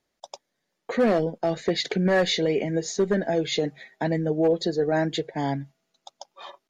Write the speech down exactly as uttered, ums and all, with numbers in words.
Krill are fished commercially in the Southern Ocean and in the waters around Japan.